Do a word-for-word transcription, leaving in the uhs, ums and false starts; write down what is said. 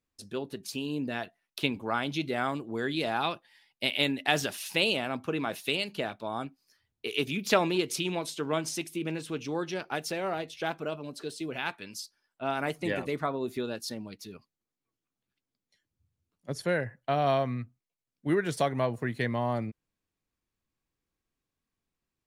built a team that can grind you down, wear you out. And, and as a fan, I'm putting my fan cap on. If you tell me a team wants to run sixty minutes with Georgia, I'd say, all right, strap it up and let's go see what happens. Uh, and I think yeah. that they probably feel that same way too. That's fair. Um, we were just talking about before you came on